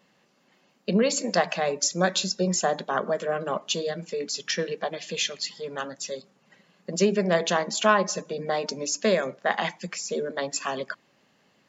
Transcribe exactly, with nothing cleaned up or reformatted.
In recent decades, much has been said about whether or not G M foods are truly beneficial to humanity, and even though giant strides have been made in this field, their efficacy remains highly.